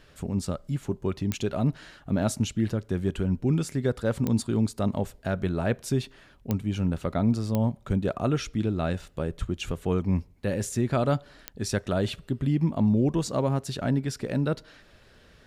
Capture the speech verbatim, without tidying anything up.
Für unser eFootball-Team steht an. Am ersten Spieltag der virtuellen Bundesliga treffen unsere Jungs dann auf R B Leipzig. Und wie schon in der vergangenen Saison könnt ihr alle Spiele live bei Twitch verfolgen. Der S C-Kader ist ja gleich geblieben, am Modus aber hat sich einiges geändert.